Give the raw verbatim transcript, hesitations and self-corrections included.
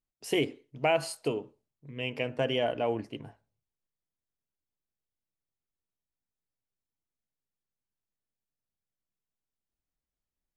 Sí, vas tú. Me encantaría la última.